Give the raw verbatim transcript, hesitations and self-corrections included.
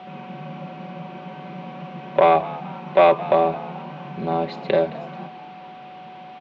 Па, папа, Настя.